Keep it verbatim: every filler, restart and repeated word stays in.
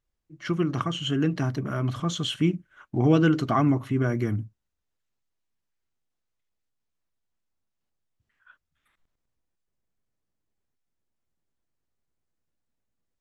تشوف التخصص اللي انت هتبقى متخصص فيه، وهو ده اللي تتعمق فيه بقى جامد.